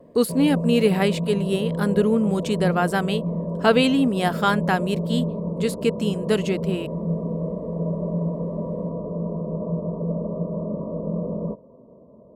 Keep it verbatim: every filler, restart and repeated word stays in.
اس نے اپنی رہائش کے لیے اندرون موچی دروازہ میں حویلی میاں خان تعمیر کی جس کے تین درجے تھے ۔